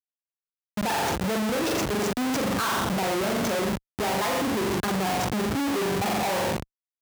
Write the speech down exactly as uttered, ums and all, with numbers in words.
But the minute it's eaten up by rental, their livelihoods are not improving at all.